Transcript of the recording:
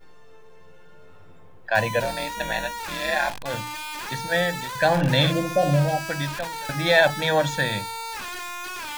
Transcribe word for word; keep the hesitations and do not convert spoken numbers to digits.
कारीगरों ने इतने मेहनत की है, आप इसमें डिस्काउंट नहीं मिलता, मैंने आपको डिस्काउंट कर दिया है अपनी ओर से।